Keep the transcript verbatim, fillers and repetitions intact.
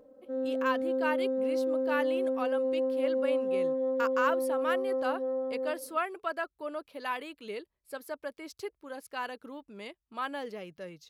ई आधिकारिक ग्रीष्मकालीन ओलम्पिक खेल बनि गेल आ आब सामान्यतः एकर स्वर्ण पदक कोनो खेलाड़ीक लेल सबसँ प्रतिष्ठित पुरस्कारक रूपमे मानल जाइत अछि।